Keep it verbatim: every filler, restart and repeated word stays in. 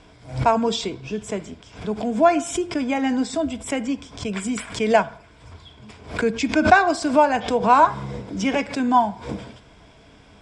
par Moshe, je tzaddik. Donc on voit ici qu'il y a la notion du tzaddik qui existe, qui est là. Que tu peux pas recevoir la Torah directement